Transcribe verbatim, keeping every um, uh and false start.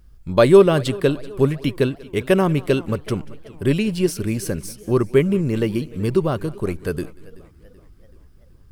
Biological, political, எகனாமிக்கல் மற்றும் religious reasons ஒரு பெண்ணின் நிலையை மெதுவாகக் குறைத்தது.